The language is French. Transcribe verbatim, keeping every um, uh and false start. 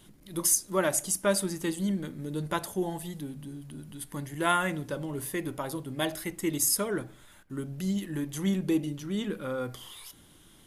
Donc voilà, ce qui se passe aux États-Unis me, me donne pas trop envie de, de, de, de ce point de vue-là, et notamment le fait de, par exemple, de maltraiter les sols, le, bi, le drill baby drill. Euh, pff,